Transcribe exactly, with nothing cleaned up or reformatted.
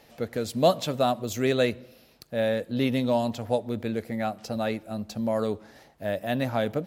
because much of that was really uh, leading on to what we'll be looking at tonight and tomorrow uh, anyhow. But